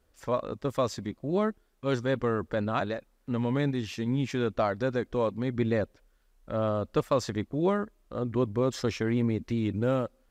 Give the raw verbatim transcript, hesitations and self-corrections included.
të falsifikuar është vepër penale. Në momentin që një qytetar detektohet me bilet uh, të falsifikuar, uh, duhet bëhet shoqërimi i tij në